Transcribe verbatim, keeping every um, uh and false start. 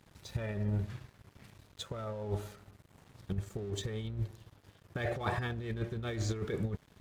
ten, twelve and fourteen. They're quite handy and the noses are a bit more